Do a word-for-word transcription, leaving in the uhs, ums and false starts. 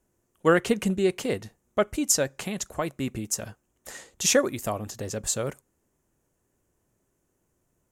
where a kid can be a kid, but pizza can't quite be pizza. To share what you thought on today's episode,